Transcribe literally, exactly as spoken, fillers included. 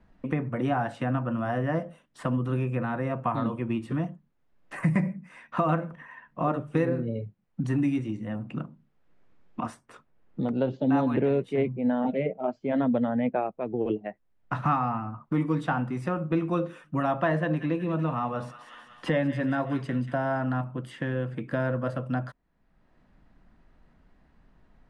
पे बढ़िया आशियाना बनवाया जाए, समुद्र के किनारे या पहाड़ों हम्म। के बीच में। और और फिर ओके। जिंदगी जी जाए, मतलब मस्त। मतलब ना कोई समुद्र के टेंशन। किनारे आशियाना बनाने का आपका गोल है। हाँ बिल्कुल शांति से, और बिल्कुल बुढ़ापा ऐसा निकले कि मतलब हाँ बस चैन से, ना कोई चिंता ना कुछ फिकर, बस अपना